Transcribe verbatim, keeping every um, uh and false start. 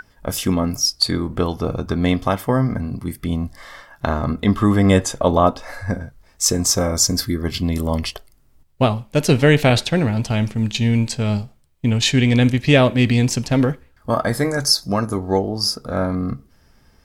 a few months to build the, the main platform, and we've been um, improving it a lot since uh, since we originally launched. Wow, that's a very fast turnaround time from June to, you know, shooting an M V P out maybe in September. Well, I think that's one of the roles um,